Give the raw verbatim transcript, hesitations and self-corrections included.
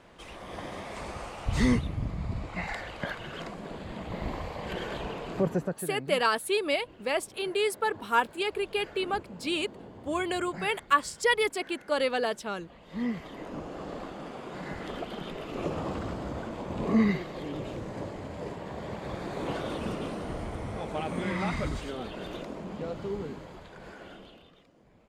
से तेरासी में वेस्ट इंडीज पर भारतीय क्रिकेट टीमक जीत पूर्ण रूपेण आश्चर्यचकित करे वाला छल।